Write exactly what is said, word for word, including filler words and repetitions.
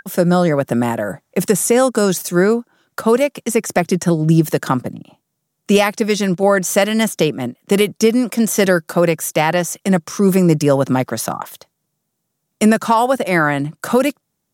familiar with the matter, if the sale goes through, Kotick is expected to leave the company. The Activision board said in a statement that it didn't consider Kotick's status in approving the deal with Microsoft. In the call with Aaron, Kotick